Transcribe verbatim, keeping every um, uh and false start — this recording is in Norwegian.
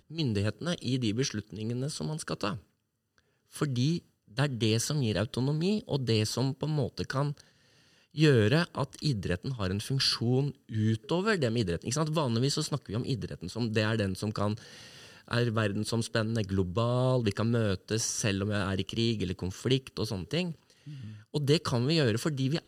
myndighetene i de beslutningene som man skal ta. Fordi det er det som gir autonomi, og det som på en måte kan gjøre at idretten har en funksjon utover det med idretten. Ikke sant? Vanligvis så snakker vi om idretten som det er den som kan, er verdensomspennende, global, vi kan møtes selv om vi er i krig eller konflikt og sånne ting. Mm. Og det kan vi gjøre fordi vi